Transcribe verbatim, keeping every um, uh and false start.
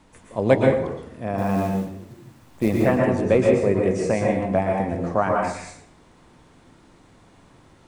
a liquid, and the intent is basically to get sand back in the cracks